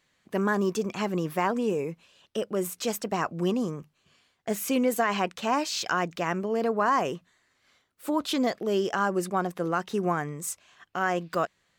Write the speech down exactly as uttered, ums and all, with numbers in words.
The money didn't have any value. It was just about winning. As soon as I had cash, I'd gamble it away. Fortunately, I was one of the lucky ones. I got